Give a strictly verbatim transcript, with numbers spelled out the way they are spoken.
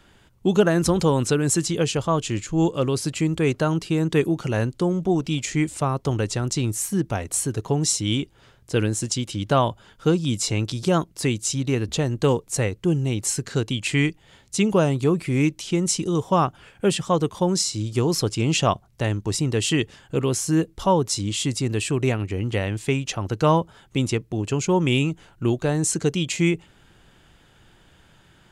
乌克兰总统泽伦斯基二十号指出，俄罗斯军队当天对乌克兰东部地区发动了将近四百次的空袭。泽伦斯基提到，和以前一样，最激烈的战斗在顿内茨克地区。尽管由于天气恶化，二十号的空袭有所减少，但不幸的是，俄罗斯炮击事件的数量仍然非常的高，并且补充说明，卢甘斯克地区